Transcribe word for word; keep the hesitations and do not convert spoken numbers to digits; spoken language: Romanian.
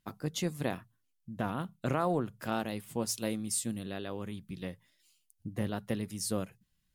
facă ce vrea. Da, Raul, care ai fost la emisiunile alea oribile de la televizor,